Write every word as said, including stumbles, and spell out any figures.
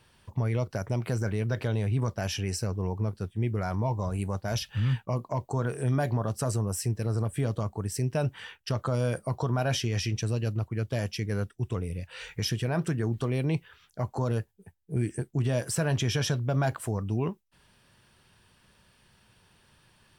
mailag, tehát nem kezd el érdekelni a hivatás része a dolognak, tehát hogy miből áll maga a hivatás, mm. ak- akkor megmaradsz azon a szinten, azon a fiatalkori szinten, csak uh, akkor már esélye sincs az agyadnak, hogy a tehetségedet utolérje. És hogyha nem tudja utolérni, akkor ugye szerencsés esetben megfordul,